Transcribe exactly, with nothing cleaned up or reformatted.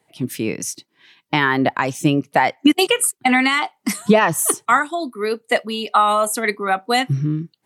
confused. And I think that... You think it's internet? Yes. Our whole group that we all sort of grew up with, mm-hmm.